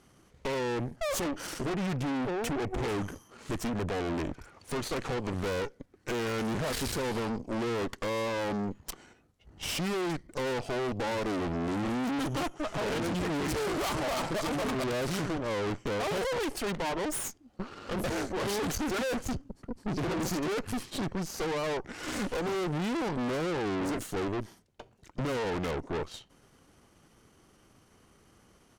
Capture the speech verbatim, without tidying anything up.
Um, so what do you do to a pug that's eating a ball of meat? First I call the vet, and you have to tell them, look, um, she ate a whole bottle of lube, and then you ate the rest. Oh, only three bottles. She was so out. I mean, you don't know. Is it flavored? No, no, gross.